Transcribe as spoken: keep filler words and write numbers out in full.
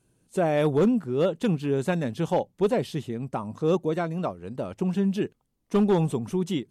在文革政治灾难之后，不再实行党和国家领导人的终身制。中共总书记、